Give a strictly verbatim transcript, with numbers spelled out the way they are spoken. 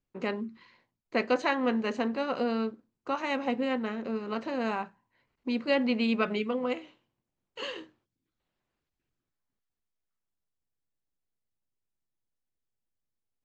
เหมือนกัน แต่ก็ช่างมัน แต่ฉันก็ เออ ก็ให้อภัยเพื่อนนะ เออ แล้วเธออะ มีเพื่อนดี ๆ แบบนี้บ้างไหม?